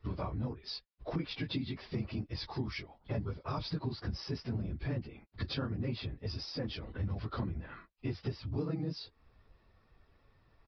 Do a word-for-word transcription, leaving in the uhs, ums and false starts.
without notice. Quick strategic thinking is crucial, and with obstacles consistently impending, determination is essential in overcoming them. It's this willingness